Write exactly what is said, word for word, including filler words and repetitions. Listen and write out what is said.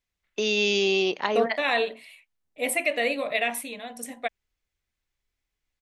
Y hay una, Total, ese que te digo era así, ¿no? Entonces,